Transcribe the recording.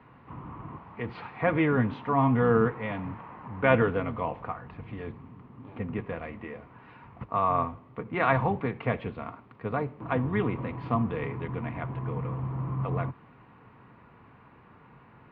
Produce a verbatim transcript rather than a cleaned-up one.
it's heavier and stronger and better than a golf cart, if you can get that idea. Uh, but yeah, I hope it catches on, because I, I really think someday they're going to have to go to electric.